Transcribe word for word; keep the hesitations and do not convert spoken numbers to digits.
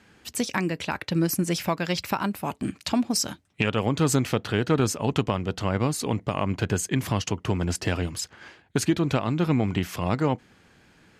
fünfzig Angeklagte müssen sich vor Gericht verantworten. Tom Husse. Ja, darunter sind Vertreter des Autobahnbetreibers und Beamte des Infrastrukturministeriums. Es geht unter anderem um die Frage, ob